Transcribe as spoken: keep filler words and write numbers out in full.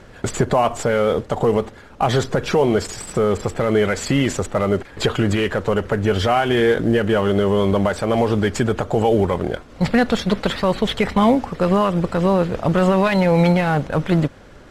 Ситуация такой вот ожесточенности со стороны России, со стороны тех людей, которые поддержали необъявленную войну на Донбассе, она может дойти до такого уровня. Несмотря на то, что доктор философских наук, казалось бы, казалось, образование у меня определенно.